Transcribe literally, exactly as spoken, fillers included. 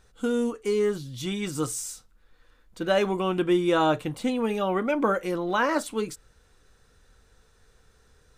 Who is Jesus? Today we're going to be uh, continuing on. Remember, in last week's